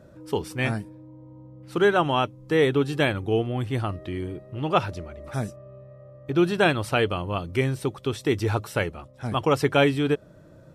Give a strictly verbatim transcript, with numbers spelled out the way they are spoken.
そうですね、はい、それらもあって江戸時代の拷問批判というものが始まります、はい、江戸時代の裁判は原則として自白裁判、はい、まあ、これは世界中で